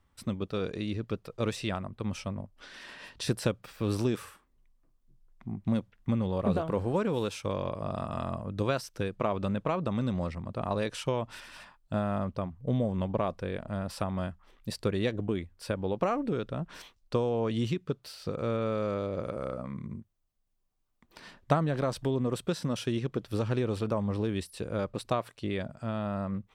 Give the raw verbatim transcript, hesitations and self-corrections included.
нібито Єгипет росіянам, тому що, ну, чи це злив, ми минулого разу да. проговорювали, що е, довести правда-неправда ми не можемо. Та? Але якщо е, там умовно брати е, саме історію, якби це було правдою, та, то Єгипет... Е, там якраз було не розписано, що Єгипет взагалі розглядав можливість поставки